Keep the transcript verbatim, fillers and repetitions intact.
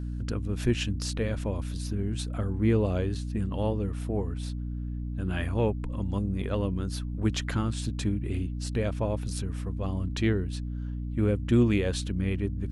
of efficient staff officers are realized in all their force, and I hope among the elements which constitute a staff officer for volunteers, you have duly estimated the